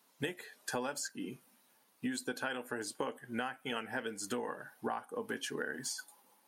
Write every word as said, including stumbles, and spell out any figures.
Nick Talevsky used the title for his book, Knocking on Heaven's Door: Rock Obituaries.